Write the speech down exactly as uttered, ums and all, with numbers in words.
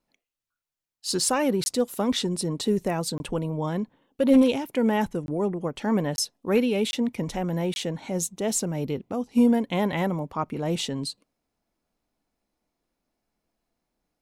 Society still functions in two thousand twenty-one, but in the aftermath of World War Terminus, radiation contamination has decimated both human and animal populations.